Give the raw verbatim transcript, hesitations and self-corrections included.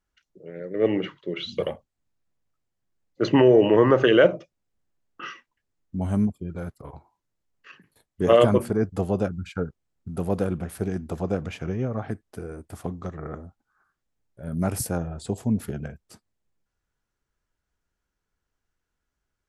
غالبا ما شفتوش الصراحة. اسمه مهمة في إيلات. مهم في ولايات اه اه بيحكي عن خد. فرقة ضفادع بشرية. الضفادع الب- فرقة ضفادع بشرية راحت آه، تفجر آه، مرسى سفن في إيلات.